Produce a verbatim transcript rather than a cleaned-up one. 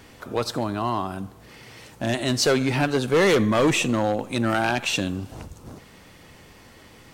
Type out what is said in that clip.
what's going on. And, and so you have this very emotional interaction.